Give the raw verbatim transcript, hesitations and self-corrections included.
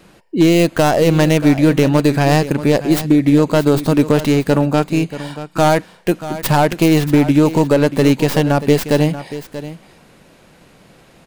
ये का ये मैंने वीडियो डेमो दिखाया है। कृपया इस वीडियो का दोस्तों रिक्वेस्ट यही करूंगा कि काट छाट के इस वीडियो को गलत तरीके से ना पेश करें।